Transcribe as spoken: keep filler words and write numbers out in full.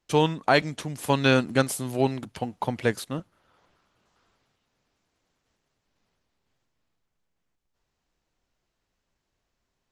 Schon Eigentum von dem ganzen Wohnkomplex, ne?